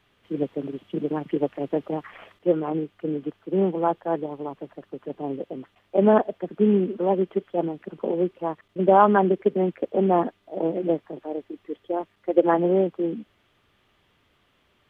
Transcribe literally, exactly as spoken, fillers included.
сүйлөтөм бирчилик акибет айтат. Германия кеми гиттирин булата, да булата сакытан эм. Эма тaqdim лави Türkiye men Türkiye. Бunda мамлекет ден эма лестен тарихи Türkiye. Кадеманети